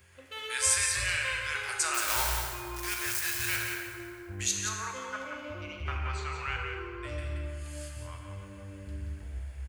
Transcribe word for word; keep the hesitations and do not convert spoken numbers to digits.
메시지를 늘 받잖아요. 그 메시지를 미션으로